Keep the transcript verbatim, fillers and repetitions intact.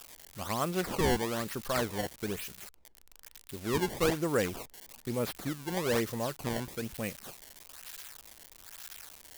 The Hans are clear to launch reprisal expeditions. If we're to save the race, we must keep them away from our camps and plants.